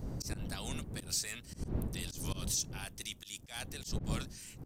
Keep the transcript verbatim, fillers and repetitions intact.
seixanta-un per cent dels vots. Ha triplicat el suport